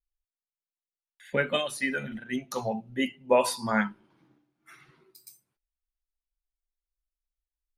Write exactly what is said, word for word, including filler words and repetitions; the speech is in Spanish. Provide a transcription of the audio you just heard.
Fue conocido en el ring como Big Boss Man.